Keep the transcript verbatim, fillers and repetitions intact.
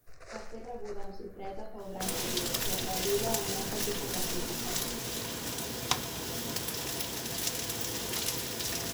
Va ser rebuda amb sorpresa pel gran públic i aplaudida amb èmfasi per la crítica.